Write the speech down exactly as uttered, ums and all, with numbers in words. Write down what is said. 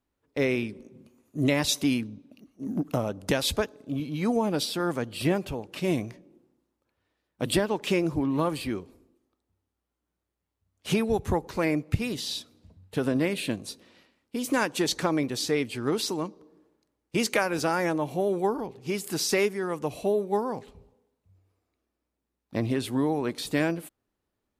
a nasty uh, despot. You want to serve a gentle king, a gentle king who loves you. He will proclaim peace to the nations. He's not just coming to save Jerusalem. He's got his eye on the whole world. He's the Savior of the whole world. And his rule will extend